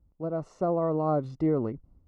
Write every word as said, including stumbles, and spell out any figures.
Let us sell our lives dearly.